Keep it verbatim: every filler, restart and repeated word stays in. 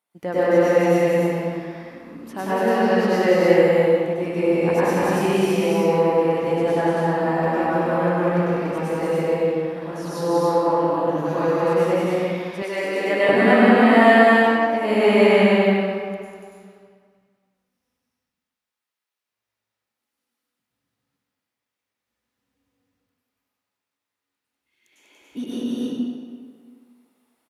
De a veces, ¿sabes? De, de que haces así o que te echas la mano porque te hace un sol o lo que fuese. De alguna manera, eh, y